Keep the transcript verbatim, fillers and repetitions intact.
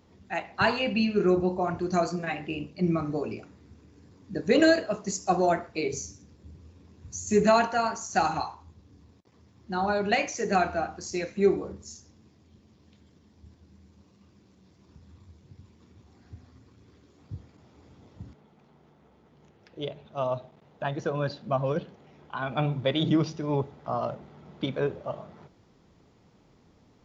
at I A B U Robocon two thousand nineteen in Mongolia. The winner of this award is Siddhartha Saha. Now I would like Siddhartha to say a few words. Yeah, uh, thank you so much, Mahur. I'm, I'm very used to uh, people uh,